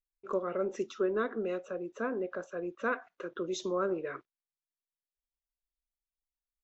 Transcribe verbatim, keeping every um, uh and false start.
garrantzitsuenak meatzaritza, nekazaritza eta turismoa dira.